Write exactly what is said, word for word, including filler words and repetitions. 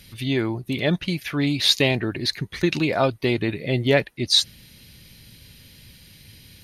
view, the M P three standard is completely outdated, and yet it's